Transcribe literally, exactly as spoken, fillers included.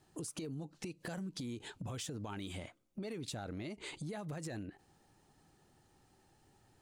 उसके मुक्ति कर्म की भविष्यवाणी है। मेरे विचार में यह भजन